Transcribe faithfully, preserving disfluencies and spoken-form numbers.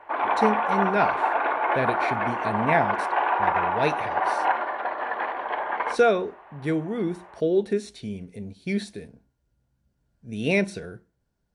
enough that it should be announced by the White House. So, Gilruth polled his team in Houston. The answer: